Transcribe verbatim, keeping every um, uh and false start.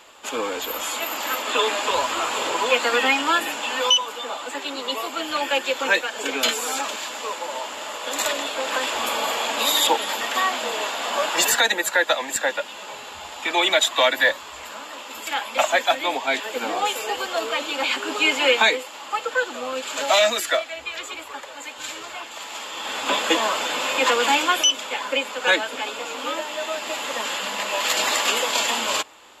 お願いします。ちょっとありがとうございます。お先ににこぶんのお会計ポイントからしてます。そう見つかえた見つかえた見つかえたけど今ちょっとあれであはいあどうもはいもういっこぶんのお会計がひゃくきゅうじゅうえんです。はい、ポイントカードもう一度あそうですか。いただいてよろしいですか。申し訳ありません。はいありがとうございます。じゃあクレジットカードお預かりいたします。はい